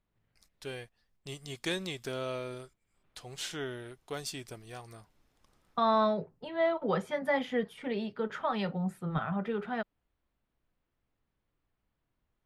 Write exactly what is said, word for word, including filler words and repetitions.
对，你，你跟你的同事关系怎么样呢？嗯，因为我现在是去了一个创业公司嘛，然后这个创业